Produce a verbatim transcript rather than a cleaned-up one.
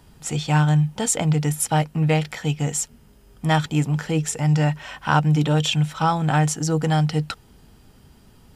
siebzig Jahren das Ende des Zweiten Weltkrieges. Nach diesem Kriegsende haben die deutschen Frauen als sogenannte